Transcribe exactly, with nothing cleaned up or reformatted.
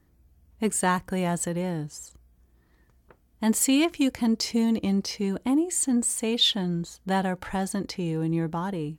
exactly as it is. And see if you can tune into any sensations that are present to you in your body.